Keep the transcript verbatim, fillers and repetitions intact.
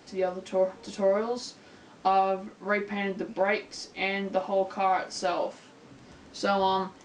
the other tutorials. I've repainted the brakes and the whole car itself. So um,